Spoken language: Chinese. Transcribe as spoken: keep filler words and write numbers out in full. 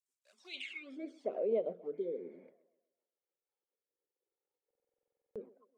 会去一些小一点的活动。